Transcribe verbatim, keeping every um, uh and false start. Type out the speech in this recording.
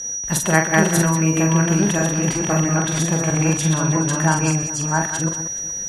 Es tracta d'una unitat utilitzada principalment als Estats Units en alguns camps de marxa.